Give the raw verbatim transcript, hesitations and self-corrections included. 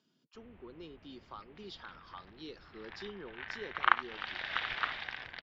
中国内地房地产行业和金融借贷业务